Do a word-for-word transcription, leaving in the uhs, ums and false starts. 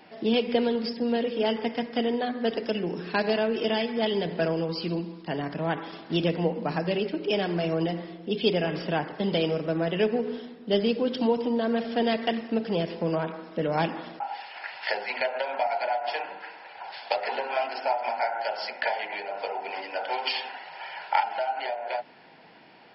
የህገ መንግስቱ መርህ ያልተከተለና በጥቅሉ ሀገራዊ ራዕይ ያልነበረው ነው ሲሉ ተናግረዋል። ይህ ደግሞ በሀገሪቱ ጤናማ የሆነ የፌደራል ስርዓት እንዳይኖር በማድረጉ ለዜጎች ሞትና መፈናቀል ምክንያት ሆኗል ብለዋል። ከዚህ ቀደም በሀገራችን በክልል መንግስታት መካከል ሲካሄዱ የነበሩ ግንኙነቶች አንዳንድ